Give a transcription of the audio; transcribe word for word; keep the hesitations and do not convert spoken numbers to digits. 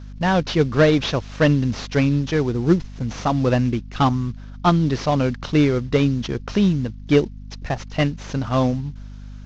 Now to your grave shall friend and stranger With ruth and son will then be come, Undishonoured, clear of danger, Clean of guilt, past tense and home.